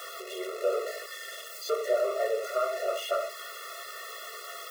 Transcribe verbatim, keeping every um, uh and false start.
gegeben wird, sofern eine Partnerschaft